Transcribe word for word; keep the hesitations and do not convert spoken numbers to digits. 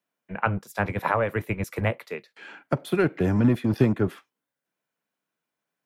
an understanding of how everything is connected. Absolutely. I mean, if you think of